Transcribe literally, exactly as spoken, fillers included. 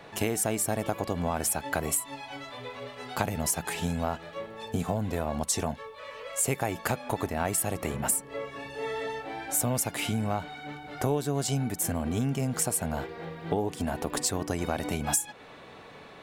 掲載されたこともある作家です。彼の作品は日本ではもちろん世界各国で愛されています。その作品は登場人物の人間臭さが大きな特徴と言われています。